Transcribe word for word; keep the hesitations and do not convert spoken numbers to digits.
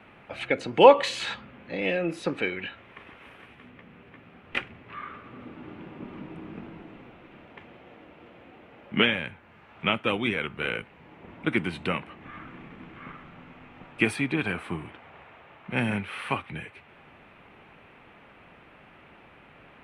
I've got some books and some food. Man, I thought we had it bad. Look at this dump. Guess he did have food. Man, fuck Nick.